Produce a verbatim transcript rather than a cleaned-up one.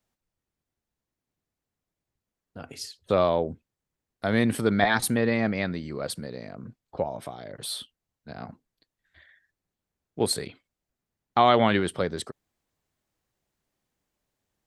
Nice. So I'm in for the Mass Mid-Am and the U S Mid-Am qualifiers now. We'll see. All I want to do is play this